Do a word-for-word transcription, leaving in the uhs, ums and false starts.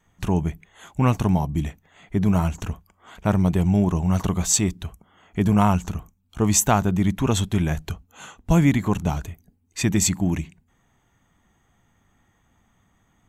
Altrove, un altro mobile, ed un altro, l'arma da muro, un altro cassetto, ed un altro, rovistate addirittura sotto il letto. Poi vi ricordate, siete sicuri.